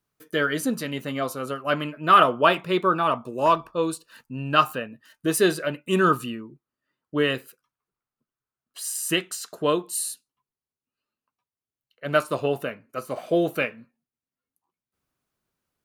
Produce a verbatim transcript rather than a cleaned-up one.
there isn't anything else, as I mean, not a white paper, not a blog post, nothing. This is an interview with six quotes. And that's the whole thing. That's the whole thing.